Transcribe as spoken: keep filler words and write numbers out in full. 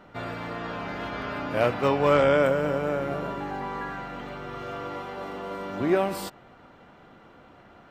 at the well. We are